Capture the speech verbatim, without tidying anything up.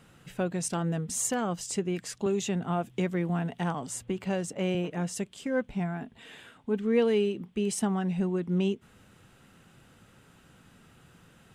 focused on themselves to the exclusion of everyone else, because a, a secure parent would really be someone who would meet